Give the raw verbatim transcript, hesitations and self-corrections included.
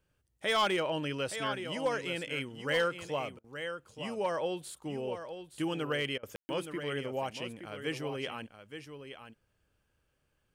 Hey, audio-only listener, hey, audio you, are listener. you are in a rare rare club. You are old school, you are old school doing the radio thing. Most people are either watching uh, visually, watching, on, uh, visually on...